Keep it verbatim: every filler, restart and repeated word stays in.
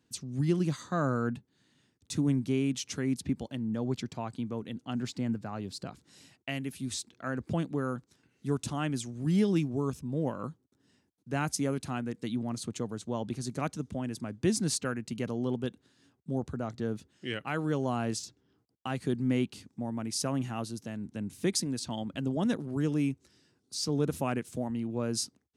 It's really hard to engage tradespeople and know what you're talking about and understand the value of stuff. And if you are at a point where your time is really worth more, that's the other time that, that you want to switch over as well. Because it got to the point as my business started to get a little bit more productive, yeah. I realized I could make more money selling houses than than fixing this home. And the one that really solidified it for me was